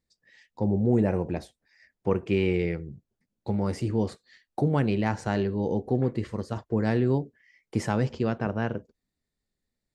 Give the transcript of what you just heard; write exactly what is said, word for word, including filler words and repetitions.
como muy largo plazo. Porque, como decís vos, ¿cómo anhelás algo o cómo te esforzás por algo que sabés que va a tardar